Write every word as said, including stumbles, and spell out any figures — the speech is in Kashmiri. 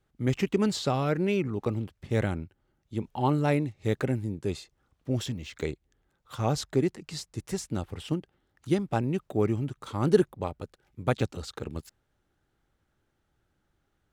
مےٚ چھ تمن سارنٕے لوٗکن ہنٛد پھیران یم آن لاین ہیکرن ہنٛدۍ دٔسۍ پونٛسہٕ نِش گٔیۍ، خاصکرِتھ أکس تِتھس نفرٕ سنٛد ییٚمۍ پنٛنہ کورِ ہنٛد خاندرٕ باپت بچت ٲس کٔرمٕژ۔